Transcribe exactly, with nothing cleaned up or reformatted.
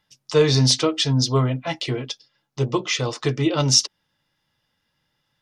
If those instructions were inaccurate, the bookshelf could be unstable.